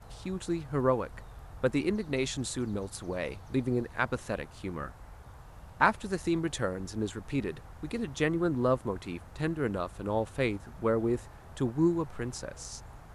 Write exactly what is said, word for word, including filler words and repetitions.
hugely heroic, but the indignation soon melts away, leaving an apathetic humor. After the theme returns and is repeated, we get a genuine love motif, tender enough in all faith wherewith to woo a princess.